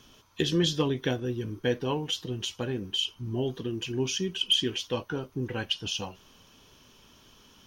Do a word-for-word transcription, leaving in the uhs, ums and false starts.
És més delicada i amb pètals transparents, molt translúcids si els toca un raig de sol.